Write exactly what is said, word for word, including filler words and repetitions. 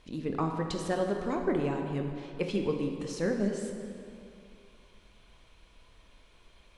even offered to settle the property on him if he will leave the service.